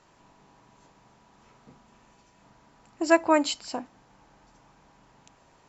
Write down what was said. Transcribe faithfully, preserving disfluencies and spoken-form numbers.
закончится